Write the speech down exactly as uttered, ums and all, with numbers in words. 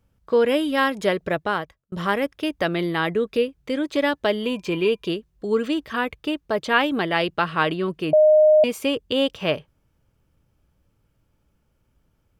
कोरैयार जलप्रपात भारत के तमिलनाडु के तिरुचिरापल्ली जिले के पूर्वी घाट के पचाईमलाई पहाड़ियों के में से एक है।